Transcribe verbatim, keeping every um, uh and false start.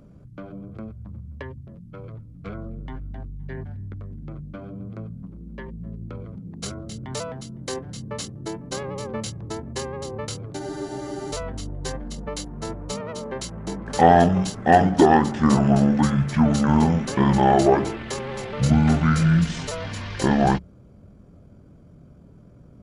Um, I'm Don Cameron Lee Junior and I like movies and like